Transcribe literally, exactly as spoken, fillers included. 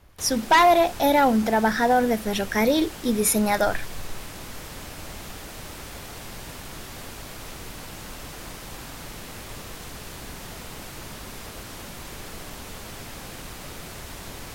Su padre era un trabajador de ferrocarril y diseñador.